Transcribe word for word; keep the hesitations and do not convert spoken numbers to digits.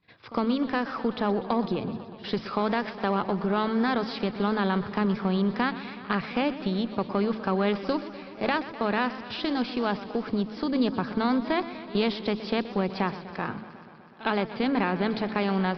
W kominkach huczał ogień. Przy schodach stała ogromna, rozświetlona lampkami choinka, a Hetty, pokojówka Wellsów, raz po raz przynosiła z kuchni cudnie pachnące, jeszcze ciepłe ciastka. Ale tym razem czekają nas